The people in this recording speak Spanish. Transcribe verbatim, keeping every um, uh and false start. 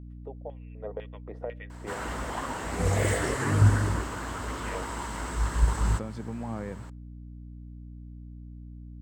tú con el mediocampista defensivo. Entonces vamos a ver.